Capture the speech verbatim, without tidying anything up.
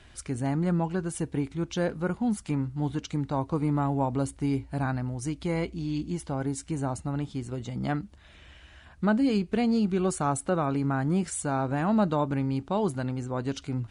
zemlje mogle da se priključe vrhunskim muzičkim tokovima u oblasti rane muzike i istorijski zasnovanih izvođenja. Mada je i pre njih bilo sastava, ali i manjih, sa veoma dobrim i pouzdanim izvođačkim